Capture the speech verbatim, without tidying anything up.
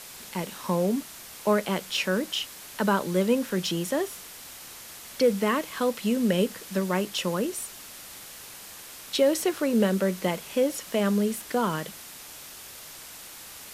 at home, or at church about living for Jesus? Did that help you make the right choice? Joseph remembered that his family's God